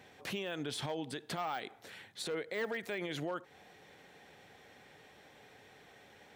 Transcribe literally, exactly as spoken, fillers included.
pin just holds it tight. So everything is working.